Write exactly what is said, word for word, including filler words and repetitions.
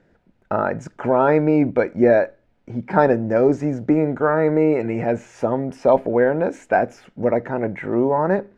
Uh, it's grimy, but yet he kind of knows he's being grimy and he has some self-awareness. That's what I kind of drew on it.